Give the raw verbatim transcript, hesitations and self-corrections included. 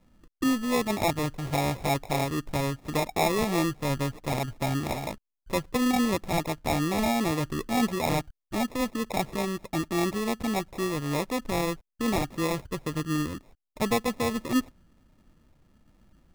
Easier than ever to hire high-quality pros to get all your home service jobs done well. Just bring them your project online or with the Angie app, answer a few questions, and Angie will connect you with local pros who match your specific needs. To book a service in